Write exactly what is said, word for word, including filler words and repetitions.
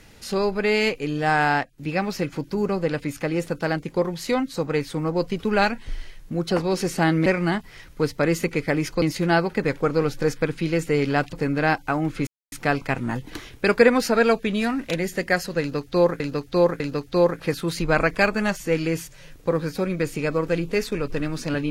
sobre la, digamos, el futuro de la Fiscalía Estatal Anticorrupción, sobre su nuevo titular. Muchas voces han interna, pues parece que Jalisco ha mencionado que de acuerdo a los tres perfiles del A T O tendrá a un fiscal carnal. Pero queremos saber la opinión, en este caso del doctor, el doctor, el doctor Jesús Ibarra Cárdenas. Él es profesor investigador del ITESO y lo tenemos en la línea.